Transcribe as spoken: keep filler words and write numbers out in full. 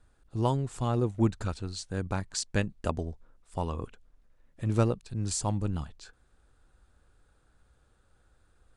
A long file of woodcutters, their backs bent double, followed, enveloped in the sombre night.